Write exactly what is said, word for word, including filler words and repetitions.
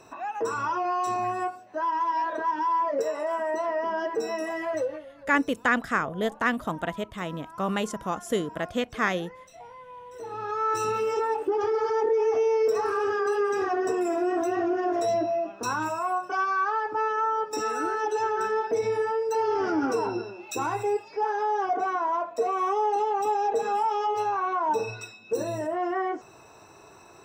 การติดตามข่าวเลือกตั้งของประเทศไทยเนี่ยก็ไม่เฉพาะสื่อประเทศไทย